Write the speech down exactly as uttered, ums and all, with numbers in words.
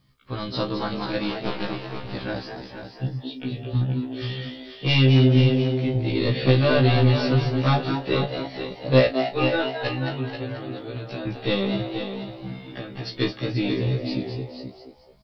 poi non so, domani magari il resto. E che dire, Ferrari messo a parte, beh, quella è davvero tante, tante aspettative, sì, sì, sì.